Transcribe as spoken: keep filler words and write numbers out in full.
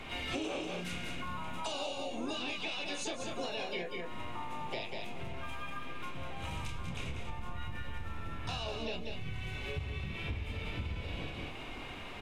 Oh my god, there's so much blood out here. Okay, okay. Oh no, no.